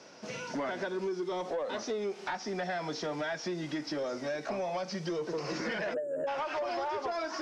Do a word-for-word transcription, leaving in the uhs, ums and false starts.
Right. I got the music off. Right. I seen you. I seen the Hammer Show, man. I seen you get yours, man. Come on, why don't you do it for me? I'm going what you trying to say?